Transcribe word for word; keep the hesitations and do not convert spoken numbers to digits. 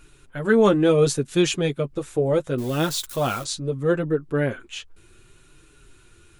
Everyone knows that fish make up the fourth and last class in the vertebrate branch.